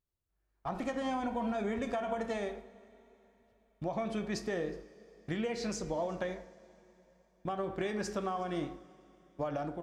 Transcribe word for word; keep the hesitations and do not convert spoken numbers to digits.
అంతకితం ఏమనుకుంటున్నా, వెళ్ళి కనపడితే మొహం చూపిస్తే రిలేషన్స్ బాగుంటాయి, మనం ప్రేమిస్తున్నామని వాళ్ళు అనుకుంటారు.